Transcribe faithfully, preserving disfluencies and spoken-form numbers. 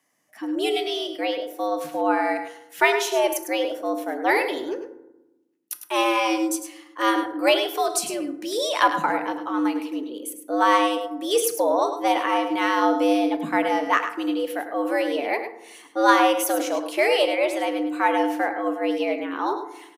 community, grateful for friendships, grateful for learning, and um, grateful to be a part of online communities like B-School that I've now been a part of that community for over a year, like Social Curators that I've been part of for over a year now,